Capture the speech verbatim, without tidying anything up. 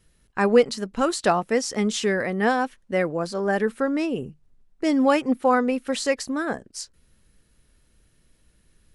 I went to the post office, and sure enough, there was a letter for me. Been waiting for me for six months.